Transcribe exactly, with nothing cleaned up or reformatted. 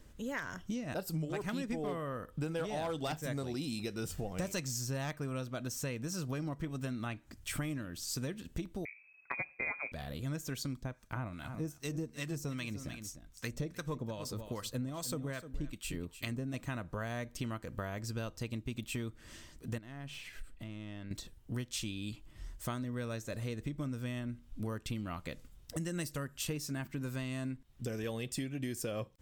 Yeah. Yeah. That's more like, how people, many people are, than there yeah, are left exactly. in the league at this point. That's exactly what I was about to say. This is way more people than, like, trainers. So they're just people batty, unless there's some type, I don't know. I don't know. It, it, it just doesn't, make, it doesn't any make any sense. They take they the Pokeballs, the Pokeballs, of course, and they also, and they grab, also grab Pikachu, Pikachu, and then they kind of brag, Team Rocket brags about taking Pikachu. Then Ash and Richie finally realize that, hey, the people in the van were Team Rocket. And then they start chasing after the van. They're the only two to do so.